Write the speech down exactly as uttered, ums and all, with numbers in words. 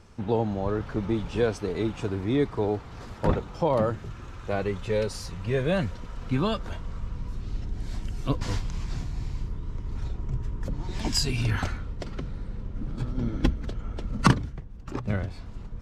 blower motor. Could be just the age of the vehicle or the part that it just give in, give up. Uh oh. Let's see here. There it is.